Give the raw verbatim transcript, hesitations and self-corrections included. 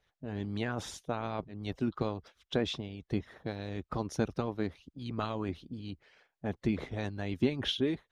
miasta, nie tylko wcześniej tych koncertowych i małych, i tych największych,